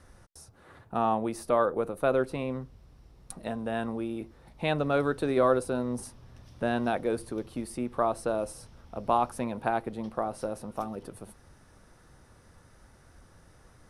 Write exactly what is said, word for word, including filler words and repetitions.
Uh, we start with a feather team, and then we hand them over to the artisans. Then that goes to a Q C process, a boxing and packaging process, and finally to fulfill.